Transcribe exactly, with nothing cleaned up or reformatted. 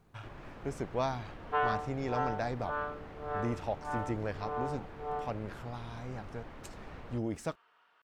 รู้สึกว่ามาที่นี่แล้วมันได้แบบดีท็อกซ์จริงๆเลยครับรู้สึกผ่อนคลายอยากจะอยู่อีกสัก